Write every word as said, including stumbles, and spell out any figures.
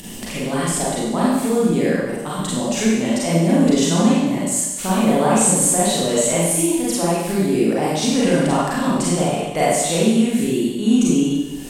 Can last up to one full year with optimal treatment and no additional maintenance. Find a licensed specialist and see if it's right for you at Juvederm dot com today. That's J U V E D